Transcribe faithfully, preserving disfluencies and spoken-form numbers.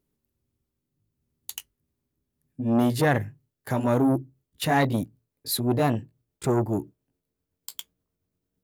Niger, Kamaru, Chadi, Sudan, Togo